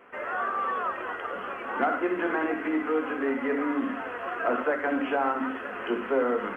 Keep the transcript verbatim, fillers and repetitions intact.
Not given to many people to be given a second chance to serve.